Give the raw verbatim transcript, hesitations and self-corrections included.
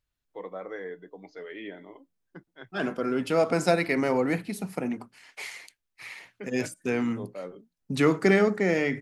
acordar de, de cómo se veía, ¿no? Bueno, pero el bicho va a pensar y que me volví esquizofrénico. Este, Total. yo creo que